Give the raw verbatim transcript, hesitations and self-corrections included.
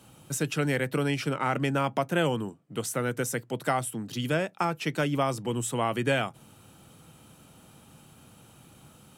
Se členy Retronation Army na Patreonu. Dostanete se k podcastům dříve a čekají vás bonusová videa.